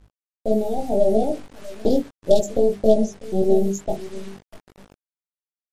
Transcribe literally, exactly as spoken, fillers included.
General, however, if Western terms remain static.